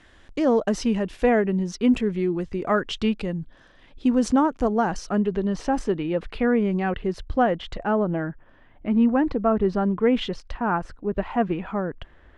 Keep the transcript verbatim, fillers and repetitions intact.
Ill as he had fared in his interview with the Archdeacon, he was not the less under the necessity of carrying out his pledge to Elinor, and he went about his ungracious task with a heavy heart.